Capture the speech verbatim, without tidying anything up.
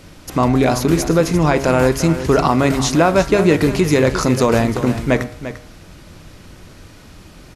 Մամուլի ասուլից տվեցին ու հայտարարեցին, որ ամեն ինչ լավ է և երկնքից երեք խնձոր է ընկնում, մեկ